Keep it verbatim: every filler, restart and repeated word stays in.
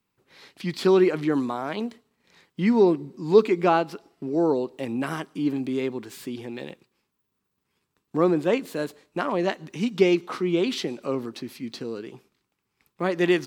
futility of your mind, you will look at God's world and not even be able to see him in it. Romans eight says, not only that, he gave creation over to futility, right? That it's